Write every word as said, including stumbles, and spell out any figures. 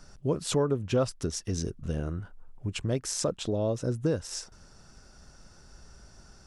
What sort of justice is it, then, which makes such laws as this?